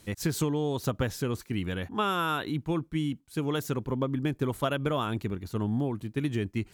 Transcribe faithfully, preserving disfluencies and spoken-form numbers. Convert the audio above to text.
se solo sapessero scrivere. Ma i polpi, se volessero, probabilmente lo farebbero anche, perché sono molto intelligenti